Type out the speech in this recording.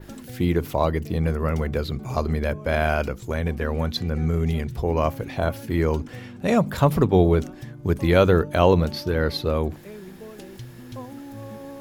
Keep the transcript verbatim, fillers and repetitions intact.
feet of fog at the end of the runway doesn't bother me that bad. I've landed there once in the Mooney and pulled off at half field. I think I'm comfortable with, with the other elements there, so